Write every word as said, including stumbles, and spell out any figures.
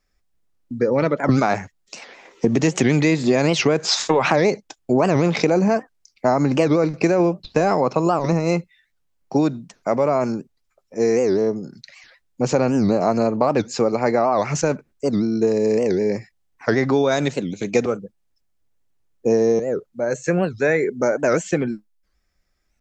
ب... وانا بتعامل معاها. البيتا ستريم دي يعني شويه حاجات، وانا من خلالها اعمل جدول كده وبتاع، واطلع منها ايه، كود عباره عن إيه، مثلا عن اربعة بتس ولا حاجه، على حسب ال- حاجه جوه يعني في ال- في الجدول ده. إيه، بقسمه ازاي، ب- بقسم